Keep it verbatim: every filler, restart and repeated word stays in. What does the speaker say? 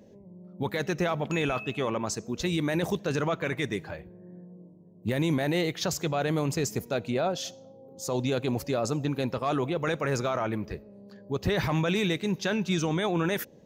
वो कहते थे आप अपने इलाके के उलमा से पूछें, ये मैंने खुद तजर्बा करके देखा है। यानी मैंने एक शख्स के बारे में उनसे इस्तिफ्ता किया, सऊदिया के मुफ्ती आजम जिनका इंतकाल हो गया, बड़े परहेजगार आलिम थे। वो थे हम्बली, लेकिन चंद चीज़ों में उन्होंने